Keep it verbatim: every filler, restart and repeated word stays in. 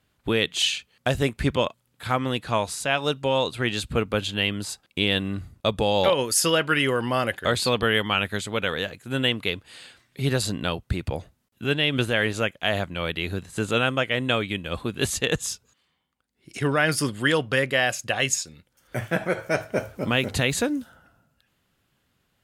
which I think people commonly call salad bowl. It's where you just put a bunch of names in a bowl. Oh, celebrity or monikers. Or celebrity or monikers or whatever. Yeah, the name game. He doesn't know people. The name is there. He's like, I have no idea who this is. And I'm like, I know you know who this is. He rhymes with real big-ass Dyson. Mike Tyson?